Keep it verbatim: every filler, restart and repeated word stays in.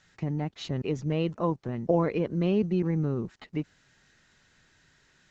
connection is made open or it may be removed.